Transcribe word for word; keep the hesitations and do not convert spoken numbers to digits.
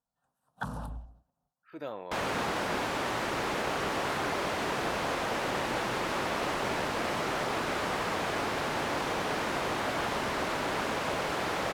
普段は